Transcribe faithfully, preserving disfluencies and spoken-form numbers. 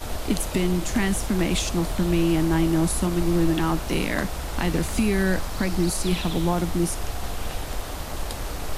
It's been transformational for me, and I know so many women out there either fear pregnancy, have a lot of mis